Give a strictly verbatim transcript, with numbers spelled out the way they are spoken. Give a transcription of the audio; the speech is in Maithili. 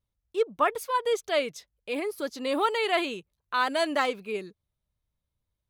ई बड्ड स्वादिष्ट अछि, एहन सोचनेहो नहि रही। आनन्द आबि गेल।